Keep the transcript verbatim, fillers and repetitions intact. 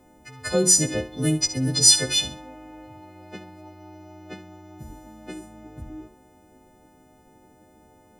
Code snippet linked in the description.